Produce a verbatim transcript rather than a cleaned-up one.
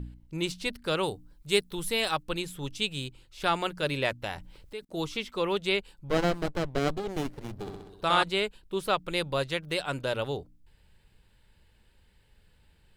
निश्चत करो जे तुसें अपनी सूची गी शामल करी लैता ऐ, ते कोशश करो जे बड़ा मता बाद्धू नेईं खरीदो तां जे तुस अपने बजट दे अंदर र'वो।